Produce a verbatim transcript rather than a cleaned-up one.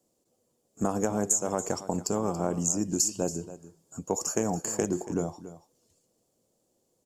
Margaret Sarah Carpenter a réalisé de Slade, un portrait en craie de couleur.